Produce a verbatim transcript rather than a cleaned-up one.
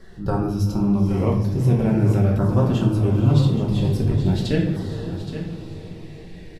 Dane ze stanu nowy rok zebrane za lata dwa tysiące jedenaście do dwa tysiące piętnaście.